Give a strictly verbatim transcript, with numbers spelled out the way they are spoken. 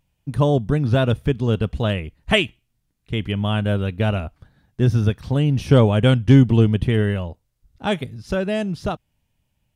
Cole brings out a fiddler to play. Hey, keep your mind out of the gutter. This is a clean show. I don't do blue material. Okay, so then... Sup